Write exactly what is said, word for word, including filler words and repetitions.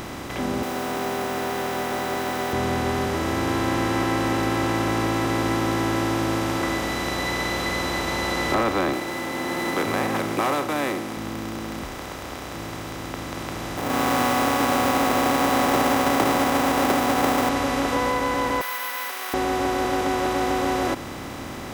Not a thing. But man, not a thing.